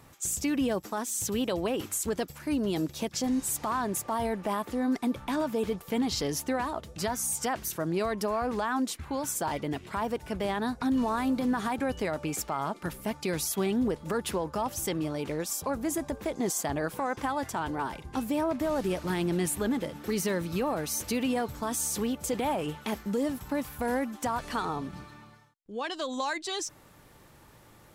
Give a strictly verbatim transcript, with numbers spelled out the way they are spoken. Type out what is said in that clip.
Studio Plus Suite awaits with a premium kitchen, spa-inspired bathroom, and elevated finishes throughout. Just steps from your door, lounge poolside in a private cabana, unwind in the hydrotherapy spa, perfect your swing with virtual golf simulators, or visit the fitness center for a Peloton ride. Availability at Langham is limited. Reserve your Studio Plus Suite today at live preferred dot com. One of the largest